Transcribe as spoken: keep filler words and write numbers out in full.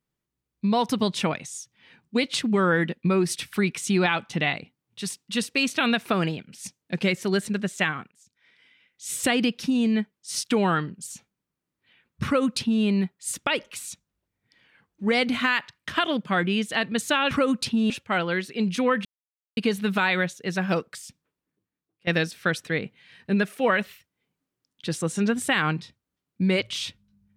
Multiple choice. Which word most freaks you out today? Just, just based on the phonemes. Okay, so listen to the sounds. Cytokine storms. Protein spikes. Red hat cuddle parties at massage protein parlors in Georgia because the virus is a hoax. Okay, those first three. And the fourth, just listen to the sound. Mitch